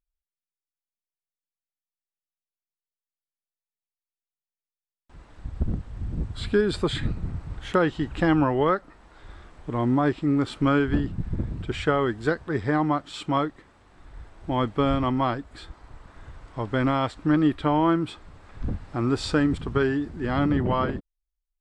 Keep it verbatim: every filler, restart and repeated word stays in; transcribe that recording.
Excuse the sh shaky camera work, but I'm making this movie to show exactly how much smoke my burner makes. I've been asked many times, and this seems to be the only way